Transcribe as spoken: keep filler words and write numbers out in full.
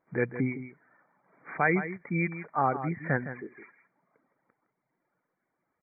that the five teeth are the senses.